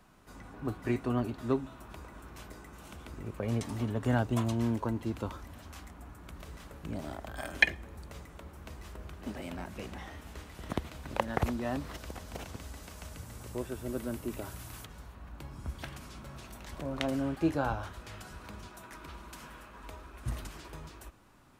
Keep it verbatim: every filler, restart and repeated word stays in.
magprito ng itlog. Ipainit din, lagyan natin yung konti dito. Yan. Hintayin natin. Hintayin natin dyan. Tapos susunod ng tika. O, kain ng tika.